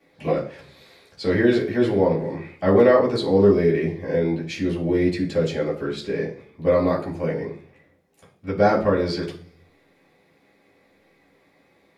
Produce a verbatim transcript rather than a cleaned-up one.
But so here's here's one of them. I went out with this older lady, and she was way too touchy on the first date, but I'm not complaining. The bad part is it.